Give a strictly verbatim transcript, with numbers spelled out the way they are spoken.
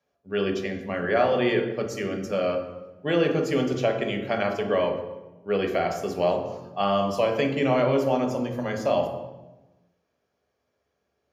really changed my reality. It puts you into, really puts you into check, and you kind of have to grow up really fast as well. Um, so I think, you know, I always wanted something for myself.